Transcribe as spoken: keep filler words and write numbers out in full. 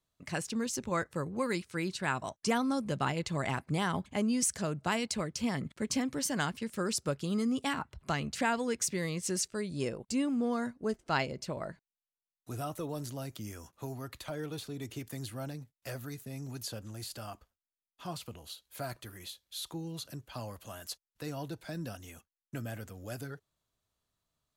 Customer support for worry-free travel. Download the Viator app now and use code Viator ten for ten percent off your first booking in the app. Find travel experiences for you. Do more with Viator. Without the ones like you, who work tirelessly to keep things running, everything would suddenly stop. Hospitals, factories, schools, and power plants, they all depend on you. No matter the weather